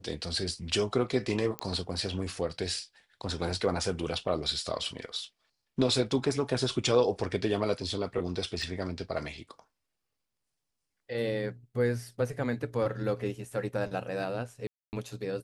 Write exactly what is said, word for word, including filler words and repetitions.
Entonces, yo creo que tiene consecuencias muy fuertes, consecuencias que van a ser duras para los Estados Unidos. No sé, ¿tú qué es lo que has escuchado o por qué te llama la atención la pregunta específicamente para México? Eh, pues básicamente por lo que dijiste ahorita de las redadas, he visto muchos videos